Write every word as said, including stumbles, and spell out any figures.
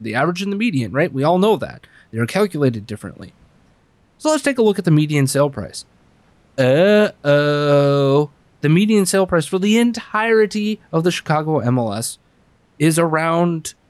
the average and the median, right? We all know that. They're calculated differently. So let's take a look at the median sale price. Uh-oh. The median sale price for the entirety of the Chicago M L S is around